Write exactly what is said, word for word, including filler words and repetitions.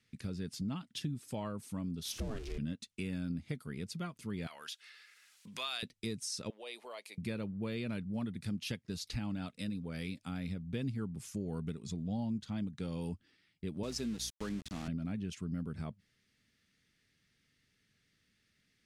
because it's not too far from the storage unit in Hickory. It's about three hours. But it's a way where I could get away, and I'd wanted to come check this town out anyway. I have been here before, but it was a long time ago. It was in the springtime, and I just remembered how